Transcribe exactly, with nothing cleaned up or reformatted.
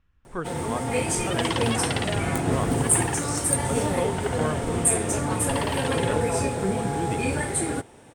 Person on me.